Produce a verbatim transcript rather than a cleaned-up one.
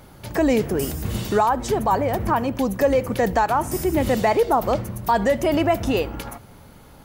කළ යුතුයි. රාජ්‍ය බලය තනි පුද්ගලයෙකුට දරා සිටින්නට බැරි බව අද ටෙලිවැකියෙන්.